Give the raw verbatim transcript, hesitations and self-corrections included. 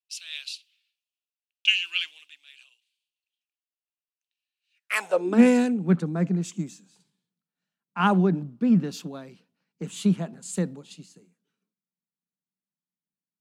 was asked, do you really want to be made whole? And the man went to making excuses. I wouldn't be this way if she hadn't said what she said.